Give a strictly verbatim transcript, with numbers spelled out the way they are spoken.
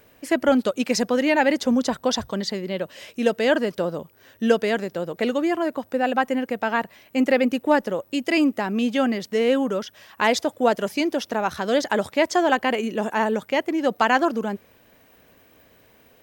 Dice pronto y que se podrían haber hecho muchas cosas con ese dinero. Y lo peor de todo, lo peor de todo, que el gobierno de Cospedal va a tener que pagar entre veinticuatro y treinta millones de euros a estos cuatrocientos trabajadores a los que ha echado la cara y a los que ha tenido parados durante